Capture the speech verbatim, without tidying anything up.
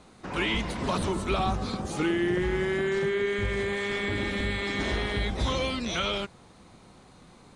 Prit pasufla free.